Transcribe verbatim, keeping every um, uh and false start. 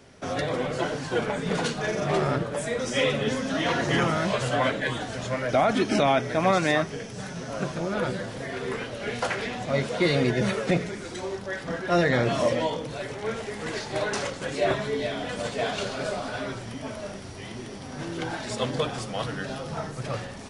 Dodge it, Sod. Come on, man. Oh, you're kidding me, dude. Oh, there it goes. Just unplug this monitor.